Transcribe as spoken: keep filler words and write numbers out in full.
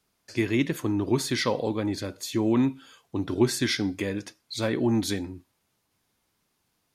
Die Rede von russischer Organisation und russischem Geld sei Unsinn.